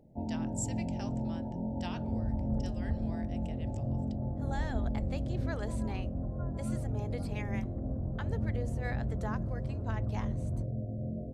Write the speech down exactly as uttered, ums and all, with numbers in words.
dot civic health month dot org to learn more and get involved. Hello, and thank you for listening. This is Amanda Tarrant. I'm the producer of the Doc Working Podcast.